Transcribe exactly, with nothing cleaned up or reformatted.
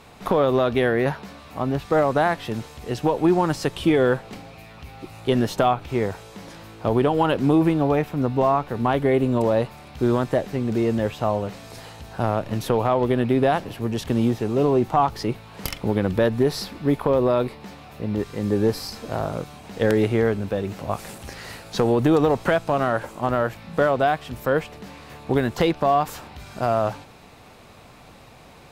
Coil lug area on this barreled action is what we want to secure in the stock here. Uh, we don't want it moving away from the block or migrating away. We want that thing to be in there solid. Uh, and so how we're going to do that is we're just going to use a little epoxy, and we're going to bed this recoil lug into, into this uh, area here in the bedding block. So we'll do a little prep on our, on our barreled action first. We're going to tape off uh,